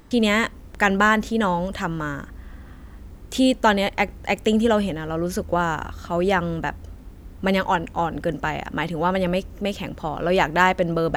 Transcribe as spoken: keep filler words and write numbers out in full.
ทีเนี้ยการบ้านที่น้องทำมาที่ตอนนี้ acting ที่เราเห็นอะเรารู้สึกว่าเขายังแบบมันยังอ่อนๆเกินไปอะหมายถึงว่ามันยังไม่ไม่แข็งพอเราอยากได้เป็นเบอร์แ